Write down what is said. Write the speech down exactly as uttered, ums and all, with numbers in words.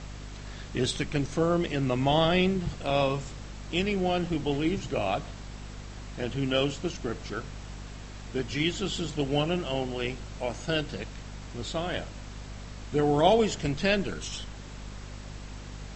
is to confirm in the mind of anyone who believes God and who knows the Scripture that Jesus is the one and only authentic Messiah. There were always contenders.